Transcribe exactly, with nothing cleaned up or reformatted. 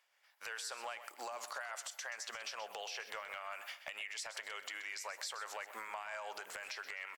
there's some, like, Lovecraft transdimensional bullshit going on, and you just have to go do these, like, sort of, like, mild adventure game